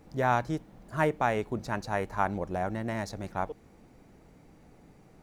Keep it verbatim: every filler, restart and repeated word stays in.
ยาที่ให้ไปคุณชาญชัยทานหมดแล้วแน่ๆใช่ไหมครับ